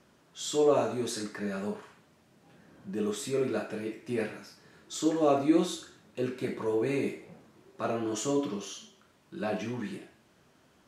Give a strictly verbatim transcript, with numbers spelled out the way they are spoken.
Solo a Dios el Creador de los cielos y las tierras. Solo a Dios el que provee para nosotros la lluvia.